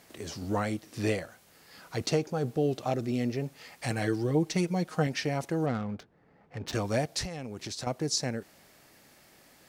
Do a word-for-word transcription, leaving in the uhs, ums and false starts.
is right there. I take my bolt out of the engine and I rotate my crankshaft around until that ten, which is topped at center,